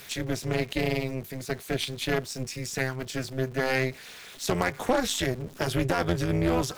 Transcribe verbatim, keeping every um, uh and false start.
She was making things like fish and chips and tea sandwiches midday. So my question, as we dive into the meals